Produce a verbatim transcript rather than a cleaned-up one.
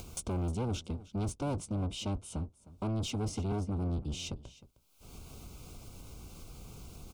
стороны девушки, не стоит с ним общаться, он ничего серьезного не ищет.